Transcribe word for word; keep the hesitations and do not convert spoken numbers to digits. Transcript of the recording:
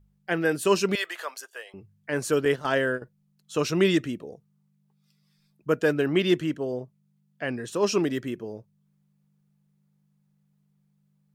And then social media becomes a thing. And so they hire social media people. But then their media people and their social media people